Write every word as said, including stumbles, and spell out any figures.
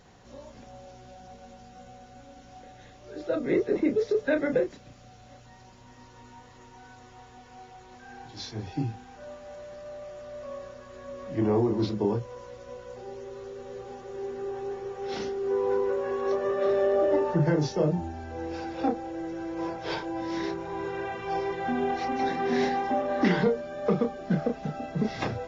For some reason, he was so peppermint. You said he. You know it was a boy? You had a son?